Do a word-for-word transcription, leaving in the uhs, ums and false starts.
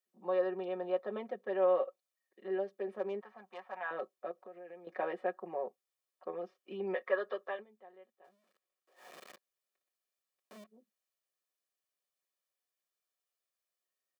voy a dormir inmediatamente, pero los pensamientos empiezan a, a correr en mi cabeza como, como y me quedo totalmente alerta. Ujú.